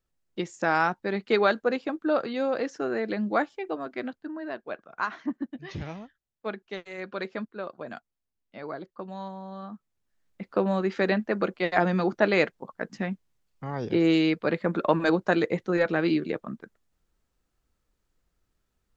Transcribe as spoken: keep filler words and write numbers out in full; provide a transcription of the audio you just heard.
Quizás, pero es que igual, por ejemplo, yo eso de lenguaje como que no estoy muy de acuerdo. Ah, ¿Ya? porque, por ejemplo, bueno, igual es como, es como diferente porque a mí me gusta leer, pues, ¿cachai? Ah, ya. Y, por ejemplo, o me gusta le- estudiar la Biblia, ponte tú.